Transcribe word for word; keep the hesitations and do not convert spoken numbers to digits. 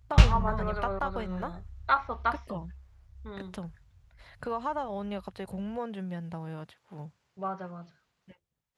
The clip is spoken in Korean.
땄다고 아, 했나? 맞아, 아니면 맞아, 맞아, 맞아, 땄다고 했나? 맞아. 땄어, 땄어. 그쵸? 응, 그쵸? 그거 하다가 언니가 갑자기 공무원 준비한다고 해가지고 맞아, 맞아.